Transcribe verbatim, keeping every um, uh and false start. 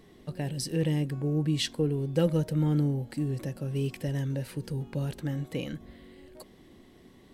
Akár az öreg, bóbiskoló, dagat manók ültek a végtelenbe futó part mentén.